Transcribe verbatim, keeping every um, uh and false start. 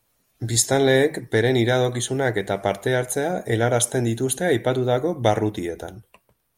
Biztanleek beren iradokizunak eta parte-hartzea helarazten dituzte aipatutako barrutietan.